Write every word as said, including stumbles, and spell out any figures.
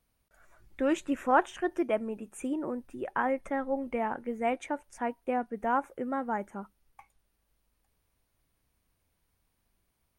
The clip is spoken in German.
Durch die Fortschritte der Medizin und die Alterung der Gesellschaft steigt der Bedarf immer weiter.